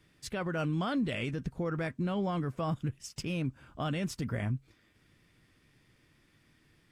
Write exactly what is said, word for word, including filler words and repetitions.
discovered on Monday that the quarterback no longer followed his team on Instagram.